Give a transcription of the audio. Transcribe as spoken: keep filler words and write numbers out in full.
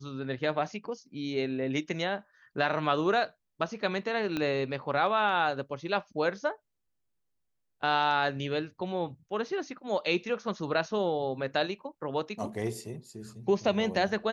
sus de energía básicos y el Elite tenía la armadura, básicamente era, le mejoraba de por sí la fuerza a nivel como, por decirlo así, como Atriox con su brazo metálico, robótico. Ok, sí, sí, sí. Justamente, haz de cuenta